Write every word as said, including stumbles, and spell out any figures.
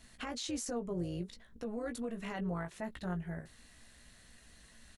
Had she so believed, the words would have had more effect on her.